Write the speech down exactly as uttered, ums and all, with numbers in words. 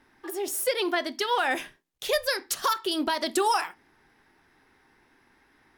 Dogs are sitting by the door. Kids are talking by the door.